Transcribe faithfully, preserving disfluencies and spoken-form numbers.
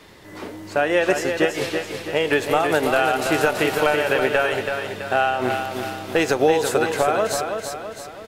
So yeah, this is Jet, Andrew's mum, and uh, she's up here flat out every day. Um, these are walls for the trailers.